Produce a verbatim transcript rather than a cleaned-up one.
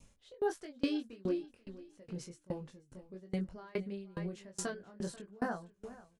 She must indeed be weak, said Missus Thornton, with an implied meaning which her son understood well.